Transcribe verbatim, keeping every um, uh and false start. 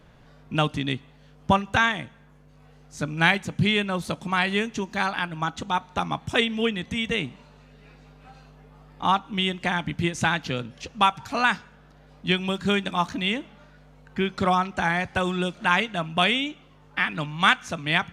nâu thì này còn tai sầm nay sập pia nâu sọc mai dưỡng chuông ca ăn mặt cho bắp tầm mà phay môi này ti đi ọt miên ca bị pia xa trơn bắp khla dương mưa khơi những ọt khné cứ còn tại tàu lược đáy đầm bấy ăn mặt sầm ép